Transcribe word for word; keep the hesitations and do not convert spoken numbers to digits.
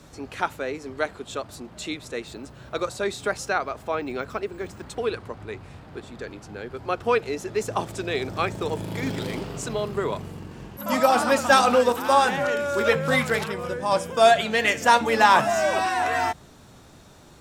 in cafes and record shops and tube stations. I got so stressed out about finding I can't even go to the toilet properly, which you don't need to know. But my point is that this afternoon I thought of Googling Simon Ruoff. You guys missed out on all the fun. We've been pre-drinking for the past thirty minutes, haven't we, lads?